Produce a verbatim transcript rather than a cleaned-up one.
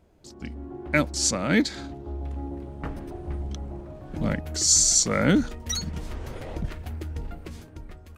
the outside, like so.